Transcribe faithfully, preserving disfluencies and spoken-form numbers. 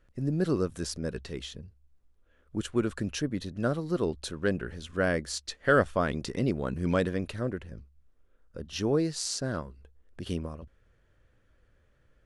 In the middle of this meditation, which would have contributed not a little to render his rags terrifying to anyone who might have encountered him, a joyous sound became audible.